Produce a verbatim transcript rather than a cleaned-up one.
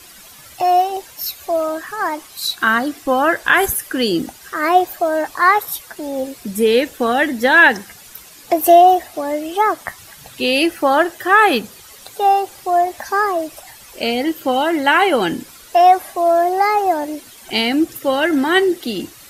H for heart. I for ice cream. I for ice cream. J for jug. J for jug. K for kite. K for kite. L for lion. L for lion. M for monkey.